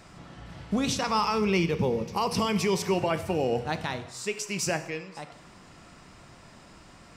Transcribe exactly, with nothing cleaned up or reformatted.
We should have our own leaderboard. I'll times your score by four. Okay. sixty seconds. Okay.